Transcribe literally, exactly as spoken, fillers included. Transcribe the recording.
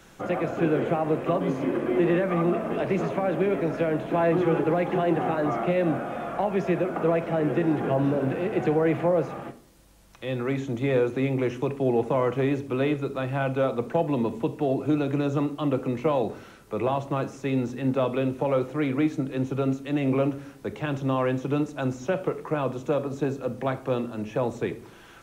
Tickets to their travel clubs. They did everything, at least as far as we were concerned, to try and ensure that the right kind of fans came. Obviously the, the right kind didn't come, and it's a worry for us. In recent years, the English football authorities believed that they had uh, the problem of football hooliganism under control. But last night's scenes in Dublin follow three recent incidents in England, the Cantona incidents and separate crowd disturbances at Blackburn and Chelsea.